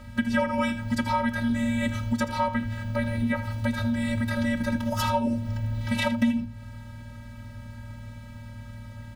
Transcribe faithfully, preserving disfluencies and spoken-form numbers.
ไปเที่ยวด้วยกูจะพาไปทะเลกูจะพาไปไปไหนอ่ะไปทะเลไปทะเลไปทะเลภูเขาไปแคมปิ้ง